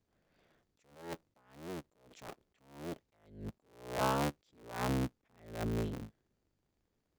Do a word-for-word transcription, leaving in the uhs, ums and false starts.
Jordan, Gochok, Tool, and Gula Kiram Palami.